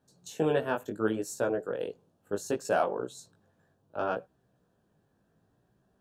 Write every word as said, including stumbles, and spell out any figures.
two and a half degrees centigrade for six hours. Uh,